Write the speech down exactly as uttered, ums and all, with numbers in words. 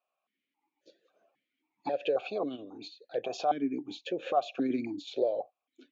After a few hours, I decided it was too frustrating and slow,